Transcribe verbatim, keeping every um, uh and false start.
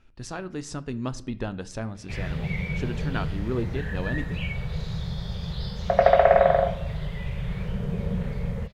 Decidedly something must be done to silence this animal, should it turn out he really did know anything.